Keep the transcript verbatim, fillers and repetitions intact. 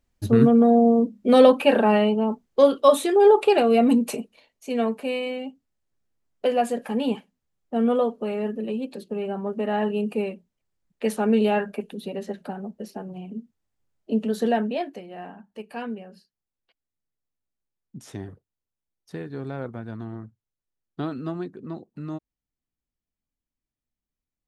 Ujú. Uno no, no lo querrá, diga- o, o si uno lo quiere, obviamente, sino que es la cercanía. O sea, uno lo puede ver de lejitos, pero digamos ver a alguien que, que es familiar, que tú sí eres cercano, pues también, incluso el ambiente ya te cambias. Sí, sí, yo la verdad ya no, no, no me, no, no